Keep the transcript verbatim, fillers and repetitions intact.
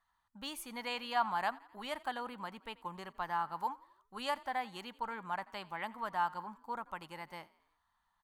B சினரேரியா மரம் உயர் calorie மதிப்பை கொண்டிருப்பதாகவும் உயர்தர எரிபொருள் மரத்தை வழங்குவதாகவும் கூறப்படுகிறது.